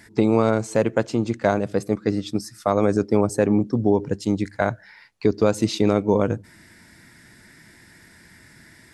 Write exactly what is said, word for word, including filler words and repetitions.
Tenho uma série pra te indicar, né? Faz tempo que a gente não se fala, mas eu tenho uma série muito boa pra te indicar que eu tô assistindo agora.